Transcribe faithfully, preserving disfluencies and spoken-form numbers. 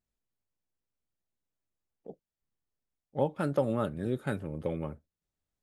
我要看动漫，你是看什么动漫？